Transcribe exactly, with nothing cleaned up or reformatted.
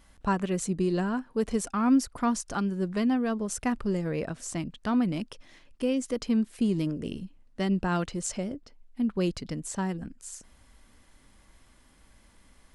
Padre Sibilla, with his arms crossed under the venerable scapulary of Saint Dominic, gazed at him feelingly, then bowed his head and waited in silence.